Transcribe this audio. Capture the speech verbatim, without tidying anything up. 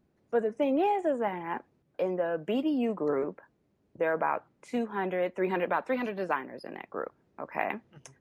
But the thing is, is that in the B D U group, there are about two hundred, three hundred, about three hundred designers in that group. Okay. Mm-hmm.